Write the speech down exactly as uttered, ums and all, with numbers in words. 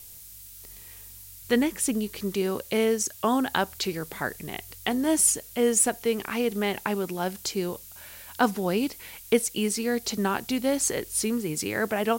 The next thing you can do is own up to your part in it. And this is something I admit I would love to avoid. It's easier to not do this. It seems easier, but I don't